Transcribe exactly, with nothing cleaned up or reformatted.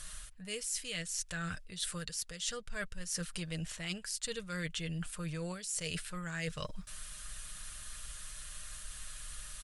This fiesta is for the special purpose of giving thanks to the Virgin for your safe arrival.